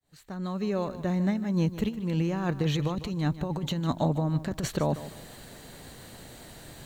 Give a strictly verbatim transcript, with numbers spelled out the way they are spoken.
ustanovio da je najmanje tri milijarde životinja pogođeno ovom katastrofom.